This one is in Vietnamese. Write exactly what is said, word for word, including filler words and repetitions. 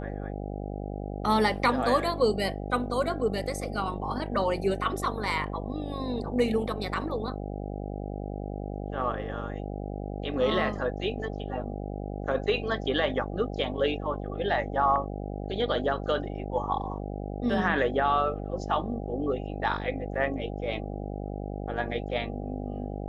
Ờ là trong rồi. tối đó vừa về trong tối đó vừa về tới Sài Gòn, bỏ hết đồ, là vừa tắm xong là ổng ổng đi luôn trong nhà tắm luôn á. Trời ơi, em nghĩ ờ. là thời tiết nó chỉ là thời tiết nó chỉ là giọt nước tràn ly thôi, chủ yếu là do thứ nhất là do cơ địa của họ, ừ. thứ hai là do lối sống của người hiện đại, người ta ngày càng hoặc là ngày càng